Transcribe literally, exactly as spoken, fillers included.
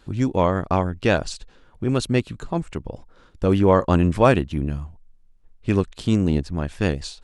You are our guest. We must make you comfortable, though you are uninvited, you know." He looked keenly into my face.